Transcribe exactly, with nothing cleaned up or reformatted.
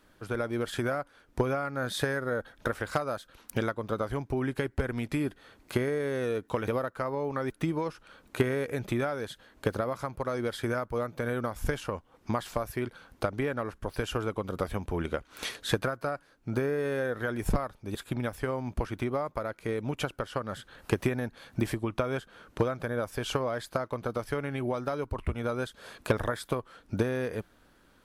de la diversidad puedan ser reflejadas en la contratación pública y permitir que llevar a cabo unos adictivos, que entidades que trabajan por la diversidad puedan tener un acceso más fácil también a los procesos de contratación pública. Se trata de realizar discriminación positiva para que muchas personas que tienen dificultades puedan tener acceso a esta contratación en igualdad de oportunidades que el resto de